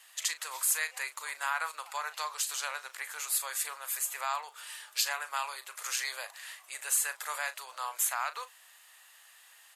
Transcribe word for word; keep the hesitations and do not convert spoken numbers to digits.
čitavog sveta i koji naravno, pored toga što žele da prikažu svoj film na festivalu, žele malo i da prožive i da se provedu u Novom Sadu.